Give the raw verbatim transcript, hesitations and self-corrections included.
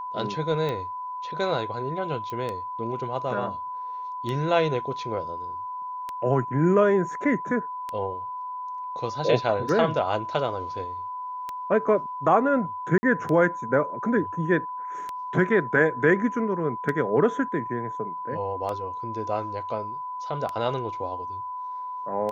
난 응. 최근에, 최근은 아니고 한 일 년 전쯤에 농구 좀 야, 하다가 인라인에 꽂힌 거야, 나는. 어, 인라인 스케이트? 어, 그거 사실 어, 잘 그래? 사람들 안 타잖아, 요새. 아, 그니까 나는 되게 좋아했지. 내가, 근데 이게 되게 내, 내 기준으로는 되게 어렸을 때 유행했었는데. 어, 맞아. 근데 난 약간 사람들 안 하는 거 좋아하거든. 어,